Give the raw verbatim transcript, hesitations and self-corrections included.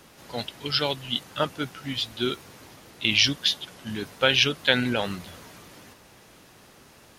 compte aujourd'hui un peu plus de et jouxte le Pajottenland.